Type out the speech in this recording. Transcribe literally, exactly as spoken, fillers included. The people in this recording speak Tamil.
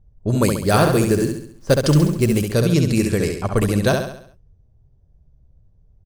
உம்மை யார் வைத்தது? சற்று முன் என்னை கவி என்றீர்களே, அப்படி என்றால்